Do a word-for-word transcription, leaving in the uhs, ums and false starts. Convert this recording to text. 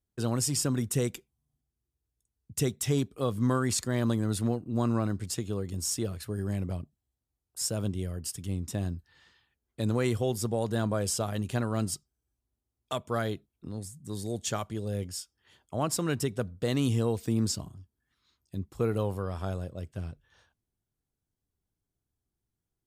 is I want to see somebody take take tape of Murray scrambling. There was one, one run in particular against Seahawks where he ran about seventy yards to gain ten. And the way he holds the ball down by his side and he kind of runs upright, and those, those little choppy legs. I want someone to take the Benny Hill theme song and put it over a highlight like that.